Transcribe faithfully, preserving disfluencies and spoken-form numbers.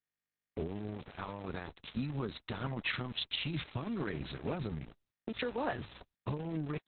Oh, oh, that he was Donald Trump's chief fundraiser, wasn't he? He sure was. Oh, Rick